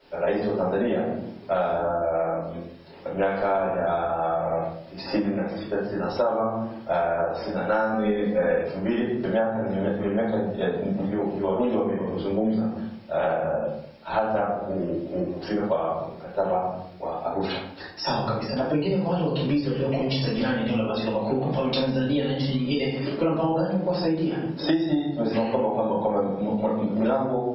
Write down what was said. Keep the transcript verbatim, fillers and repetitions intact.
rais wa Tanzania uh, miaka ya tisini na sita, tisini na saba, tisini na nane, elfu mbili, miaka ni miaka ndio Warundi wamezungumza hata kufika kwa mkataba wa Arusha. Sawa kabisa. Na pengine kwa wale wakimbizi walioko nchi za jirani ndio maziwa makuu kwa Tanzania na nchi nyingine, kuna mpango gani kuwasaidia? Sisi tunasema kwamba kwamba mlango